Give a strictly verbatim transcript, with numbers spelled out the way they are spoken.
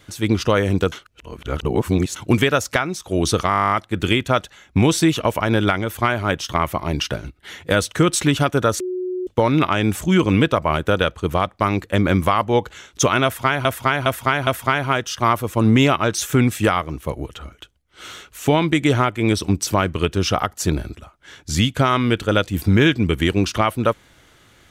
Deswegen Steuerhinterziehung. Und wer das ganz große Rad gedreht hat, muss sich auf eine lange Freiheitsstrafe einstellen. Erst kürzlich hatte das Bonn einen früheren Mitarbeiter der Privatbank M M Warburg zu einer Freiheit, Freiheit, Freiheit, Freiheitsstrafe von mehr als fünf Jahren verurteilt. Vorm B G H ging es um zwei britische Aktienhändler. Sie kamen mit relativ milden Bewährungsstrafen davon.